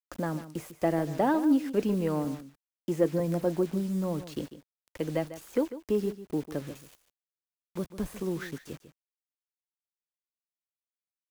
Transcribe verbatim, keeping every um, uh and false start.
к нам из стародавних времен, из одной новогодней ночи, когда все перепуталось. Вот послушайте.